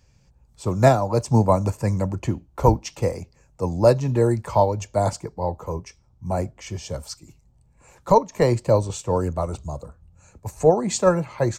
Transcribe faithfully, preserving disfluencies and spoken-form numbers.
So now let's move on to thing number two, Coach K, the legendary college basketball coach, Mike Krzyzewski. Coach K tells a story about his mother. Before he started high